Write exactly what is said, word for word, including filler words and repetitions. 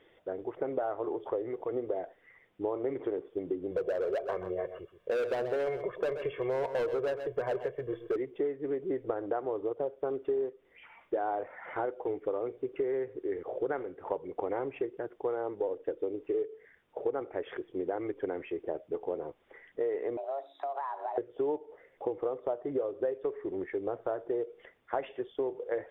من گفتم به هر حال عذرخواهی میکنیم و ما نمیتونستیم بگیم به دلایل امنیتی. بنده هم گفتم که شما آزاد هستید به هر کسی دوست دارید جایزه بدید. بنده هم آزاد هستم که در هر کنفرانسی که خودم انتخاب میکنم شرکت کنم، با کسانی که خودم تشخیص میدم میتونم شرکت بکنم. امروز صبح اول صبح کنفرانس ساعت یازده صبح شروع میشد. من ساعت هشت صبح